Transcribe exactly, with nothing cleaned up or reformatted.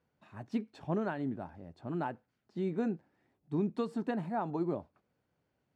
아직 저는 아닙니다. 예, 저는 아직은 눈 떴을 때는 해가 안 보이고요.